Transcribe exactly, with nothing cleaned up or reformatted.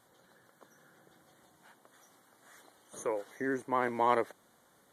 So here's my modification.